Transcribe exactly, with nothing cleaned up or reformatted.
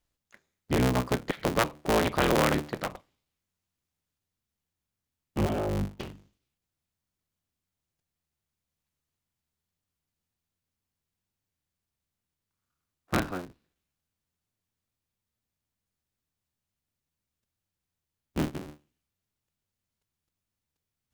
留学ってと学校に通われてた？うん。はいはい。うんうん。